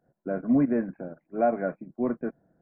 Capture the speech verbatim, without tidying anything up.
Las muy densas, largas y fuertes